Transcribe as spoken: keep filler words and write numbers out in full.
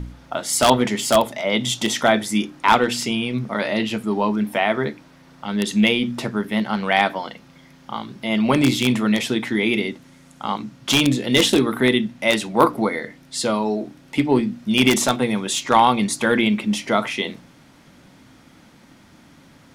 Uh, selvage or self-edge describes the outer seam or edge of the woven fabric. Um, is made to prevent unraveling. Um, and when these jeans were initially created, um, jeans initially were created as workwear. So people needed something that was strong and sturdy in construction.